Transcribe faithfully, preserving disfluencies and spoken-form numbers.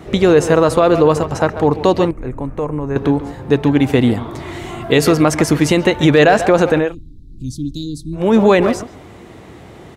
Pillo de cerdas suaves lo vas a pasar por todo el contorno de tu, de tu grifería. Eso es más que suficiente y verás que vas a tener resultados muy buenos